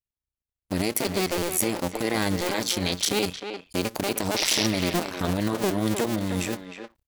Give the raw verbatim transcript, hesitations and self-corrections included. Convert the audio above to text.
Oretegereze oku erangi ya kinekye erikureetaho okushemererwa hamwe n'oburungi omunju.